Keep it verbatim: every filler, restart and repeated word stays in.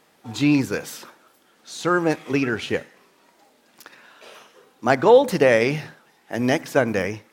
Jesus, servant leadership. My goal today and next Sunday